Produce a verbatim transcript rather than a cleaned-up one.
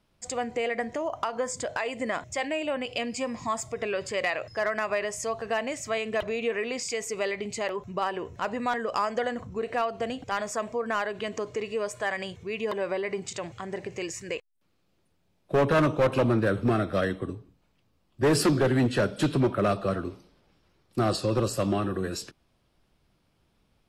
One తేలడంతో August ఐదున చెన్నైలోని MGM హాస్పిటల్లో చేరారు. కరోనా వైరస్ సోకగానే స్వయంగా వీడియో రిలీజ్ చేసి వెల్లడించారు బాలు. అభిమానులు ఆందోళనకు గురికావద్దని, తాను సంపూర్ణ ఆరోగ్యంతో తిరిగి వస్తారని వీడియోలో వెల్లడించడం అందరికీ తెలిసిందే. కోటాను కోట్ల మంది అభిమాన గాయకుడు, దేశం గర్వించే అత్యుత్తమ కళాకారుడు, నా సోదర సమానుడు ఎస్పీ